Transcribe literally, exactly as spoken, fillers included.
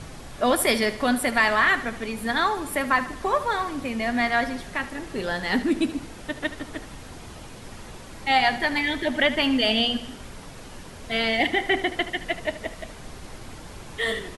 Ou seja, quando você vai lá pra prisão, você vai pro povão, entendeu? É melhor a gente ficar tranquila, né, amiga? É, eu também não tô pretendendo. É.